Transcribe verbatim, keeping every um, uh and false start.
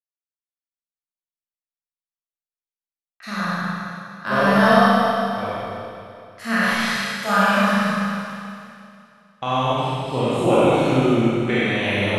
ค่ะอ่าแล้วค่ะจอยค่ะ อ่าส่วนขวดนี่คือเป็นยังไงครับ